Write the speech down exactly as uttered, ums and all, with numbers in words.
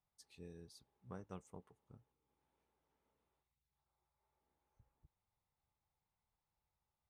Est-ce que c'est... Ouais, dans le fond, pourquoi?